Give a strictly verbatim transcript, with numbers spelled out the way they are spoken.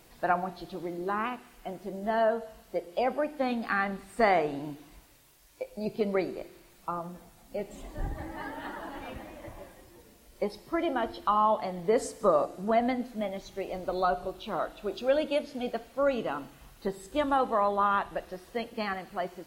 But I want you to relax and to know that everything I'm saying, you can read it. Um, it's, it's pretty much all in this book, Women's Ministry in the Local Church, which really gives me the freedom to skim over a lot, but to sink down in places